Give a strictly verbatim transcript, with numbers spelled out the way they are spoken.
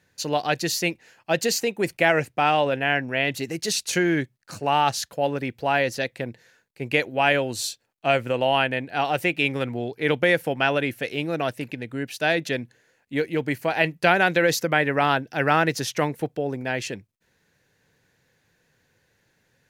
So like, I just think, I just think with Gareth Bale and Aaron Ramsey, they're just two class quality players that can can get Wales over the line. And I think England will. It'll be a formality for England, I think, in the group stage, and you, you'll be fine. And don't underestimate Iran. Iran is a strong footballing nation.